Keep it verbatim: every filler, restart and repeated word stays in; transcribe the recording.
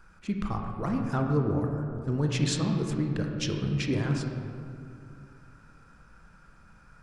She popped right out of the water, and when she saw the three duck children, she asked,